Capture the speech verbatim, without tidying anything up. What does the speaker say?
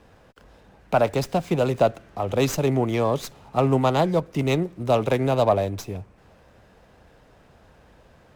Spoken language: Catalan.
Per aquesta fidelitat al rei cerimoniós, el nomenà lloctinent del Regne de València.